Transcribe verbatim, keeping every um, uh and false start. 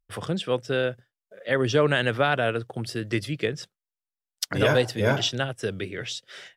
Overigens, want uh, Arizona en Nevada, dat komt uh, dit weekend. En dan ja, weten we ja. wie de Senaat uh, beheerst.